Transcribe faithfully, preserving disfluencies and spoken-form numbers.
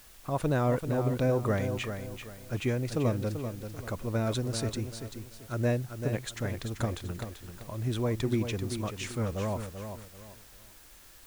Half an hour Half an at Normandale Grange, Grange, a journey to, a London, journey to London, a couple of hours in the city, city and then and the then next train the next to the continent, continent, on his way to regions much further off.